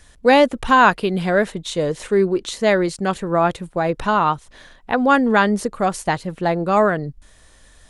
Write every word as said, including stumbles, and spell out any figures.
Rathe Park in Herefordshire, through which there is not a right-of-way path, and one runs across that of Llangorren.